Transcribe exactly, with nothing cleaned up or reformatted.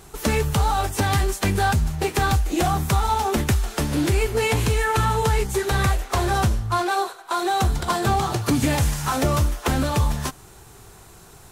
Three, four times, pick up, pick up your phone. Leave me here, I'll wait tonight. Oh no, oh no, oh no, oh no. Kuye, alo, alo.